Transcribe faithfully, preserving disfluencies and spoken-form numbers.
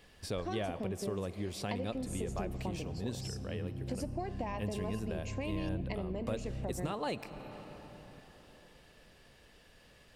So yeah, but it's sort of like you're signing up to be a bivocational minister, right? Like you're to support that, entering into that, and, and um, but it's not like